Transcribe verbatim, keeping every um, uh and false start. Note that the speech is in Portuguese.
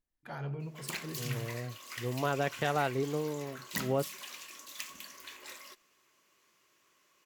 Caramba, eu não consigo fazer isso, não. É, numa daquela ali, no o outro